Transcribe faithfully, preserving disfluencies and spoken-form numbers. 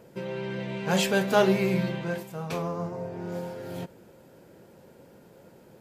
aspetta libertà.